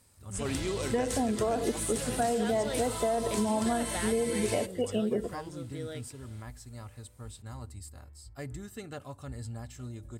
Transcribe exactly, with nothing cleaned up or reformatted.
For you, the Concord specified that the third Muhammad lived directly in the Probably didn't consider maxing out his personality stats. I do think that Ocon is naturally a good